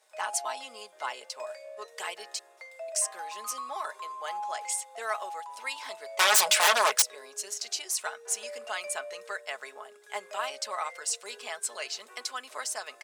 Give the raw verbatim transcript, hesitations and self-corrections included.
That's why you need Viator. Book guided t- excursions and more in one place. There are over three hundred thousand travel experiences to choose from, so you can find something for everyone. And Viator offers free cancellation and twenty-four seven